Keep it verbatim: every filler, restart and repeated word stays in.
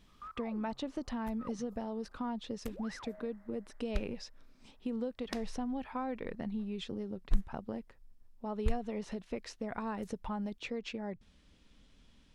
During much of the time, Isabel was conscious of Mister Goodwood's gaze. He looked at her somewhat harder than he usually looked in public, while the others had fixed their eyes upon the churchyard.